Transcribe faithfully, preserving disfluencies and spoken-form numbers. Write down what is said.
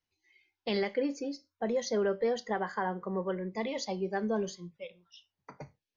En la crisis, varios europeos trabajaban como voluntarios ayudando a los enfermos.